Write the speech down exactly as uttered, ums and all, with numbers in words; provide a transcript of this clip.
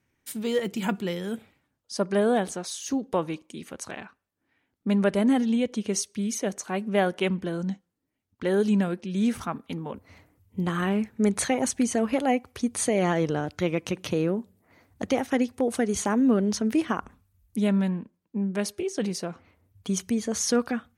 ved at de har blade. Så blade er altså super vigtige for træer. Men hvordan er det lige, at de kan spise og trække vejret gennem bladene? Blade ligner jo ikke ligefrem en mund. Nej, men træer spiser jo heller ikke pizzaer eller drikker kakao. Og derfor har de ikke brug for de samme munde, som vi har. Jamen, hvad spiser de så? De spiser sukker,